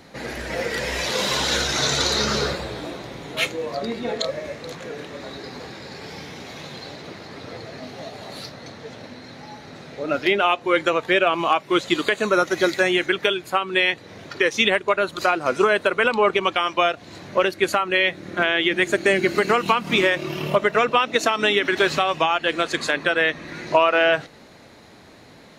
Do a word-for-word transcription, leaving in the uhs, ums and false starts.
और नाज़रीन आपको एक दफ़ा फिर हम आपको इसकी लोकेशन बताते चलते हैं। ये बिल्कुल सामने तहसील हेडक्वार्टर अस्पताल हजरो है, तरबेला मोड़ के मकाम पर। और इसके सामने ये देख सकते हैं कि पेट्रोल पंप भी है, और पेट्रोल पंप के सामने ये बिल्कुल इस्लामाबाद डायग्नोस्टिक सेंटर है। और